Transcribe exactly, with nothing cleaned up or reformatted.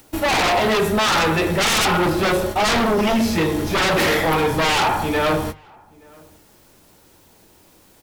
thought in his mind that God was just unleashing judgment on his life, you know?